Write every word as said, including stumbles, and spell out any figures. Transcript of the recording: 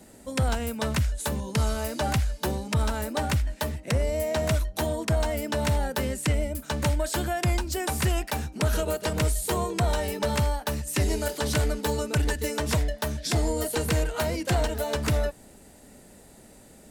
Солай ма, солай ма, болмай ма, эх, қолдай ма десем, болмашыға ренжесек, махаббатымыз солмай ма? Сенен артық жаным бұл өмірде теңім жоқ, жылы сөздер айтарға көп.